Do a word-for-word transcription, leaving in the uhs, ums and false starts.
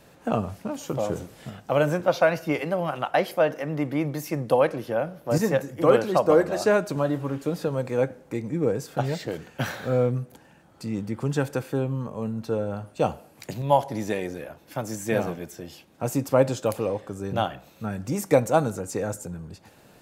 Ja, das ist schon quasi schön. Ja. Aber dann sind wahrscheinlich die Erinnerungen an Eichwald M D B ein bisschen deutlicher. Weil die sind ja deutlich deutlicher, war. Zumal die Produktionsfirma direkt gegenüber ist von hier. Ach, schön. Ähm, die, die Kundschafterfilm und äh, ja. Ich mochte die Serie sehr. Ich fand sie sehr, ja. sehr witzig. Hast du die zweite Staffel auch gesehen? Nein. Nein, die ist ganz anders als die erste nämlich.